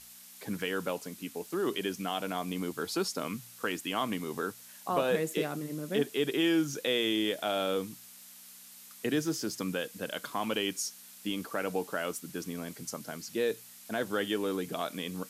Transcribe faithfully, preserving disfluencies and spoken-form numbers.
conveyor belting people through. It is not an Omnimover system. Praise the Omnimover. All but praise the it, Omnimover. It, it is a uh, it is a system that that accommodates the incredible crowds that Disneyland can sometimes get. And I've regularly gotten in